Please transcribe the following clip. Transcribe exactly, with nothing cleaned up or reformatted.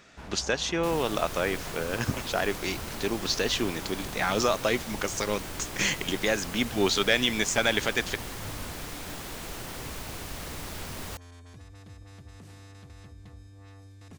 بوستاشيو ولا قطايف مش عارف ايه، قلت له بوستاشيو ونتولد ايه، عاوزه قطايف مكسرات اللي فيها زبيب وسوداني من السنه اللي فاتت في